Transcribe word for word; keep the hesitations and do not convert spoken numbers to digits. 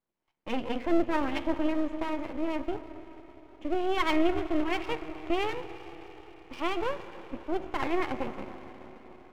الكلمة اللي احنا كلنا بنستهزأ بيها دي شوفي هي علمت الواحد كام حاجة اتفوتت علينا اساسا.